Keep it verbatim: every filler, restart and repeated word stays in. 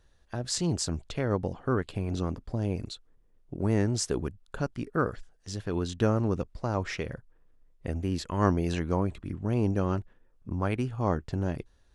I've seen some terrible hurricanes on the plains, winds that would cut the earth as if it was done with a plowshare, and these armies are going to be rained on mighty hard tonight.